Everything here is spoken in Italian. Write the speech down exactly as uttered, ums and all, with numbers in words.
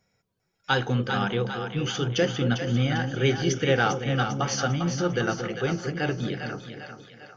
Al contrario, un soggetto in apnea registrerà un abbassamento della frequenza cardiaca.